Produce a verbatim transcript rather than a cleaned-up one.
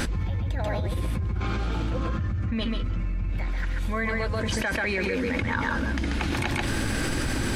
Maybe. We're gonna look for stuff for your room right now.